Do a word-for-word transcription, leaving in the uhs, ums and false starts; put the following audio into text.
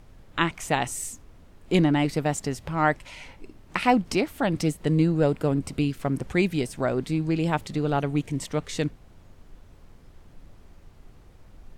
access in and out of Estes Park. How different is the new road going to be from the previous road? Do you really have to do a lot of reconstruction?